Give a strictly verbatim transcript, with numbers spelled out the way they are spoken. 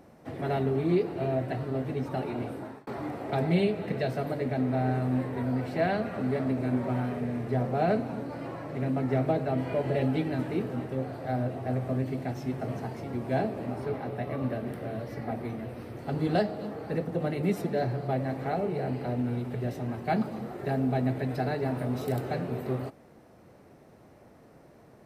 melalui uh, teknologi digital ini. Kami kerjasama dengan Bank Indonesia, kemudian dengan Bank Jabar, dengan Bank Jabar dalam co-branding nanti untuk uh, elektronifikasi transaksi juga, termasuk A T M dan uh, sebagainya. Alhamdulillah dari pertemuan ini sudah banyak hal yang kami kerjasamakan dan banyak rencana yang kami siapkan untuk